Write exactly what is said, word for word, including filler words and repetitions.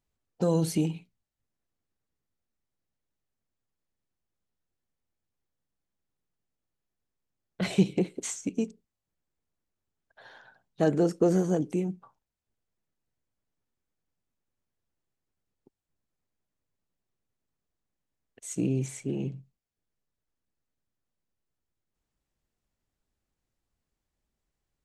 Todo sí. Sí, las dos cosas al tiempo. Sí, sí.